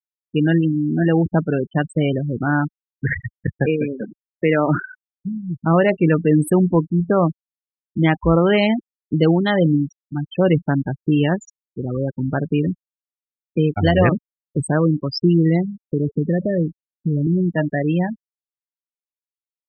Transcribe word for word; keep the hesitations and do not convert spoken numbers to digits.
que no, no le gusta aprovecharse de los demás. eh, pero ahora que lo pensé un poquito, me acordé de una de mis mayores fantasías, que la voy a compartir. Eh, claro, es algo imposible, pero se trata de que a mí me encantaría